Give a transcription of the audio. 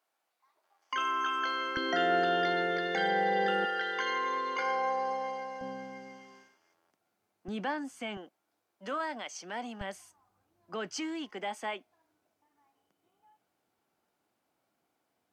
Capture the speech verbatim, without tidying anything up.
にばん線、ドアが閉まります。ご注意ください。